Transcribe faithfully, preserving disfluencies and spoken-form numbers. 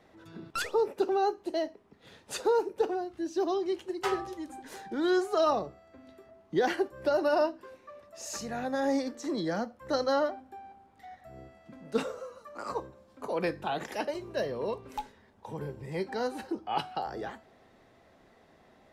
ちょっと待ってちょっと待って衝撃的な事実。嘘やったな。知らないうちにやったな。どここれ高いんだよ。これメーカーさんああやっ